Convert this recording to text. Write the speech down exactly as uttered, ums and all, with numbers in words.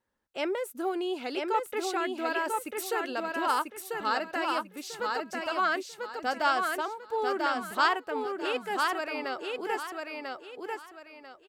M S Dhoni helicopter shot द्वारा sixer लब्ध्वा भारताय विश्वकप् जितवान् तदा सम्पूर्णं भारतम् एकस्वरेण उरस्वरेण उरस्वरेण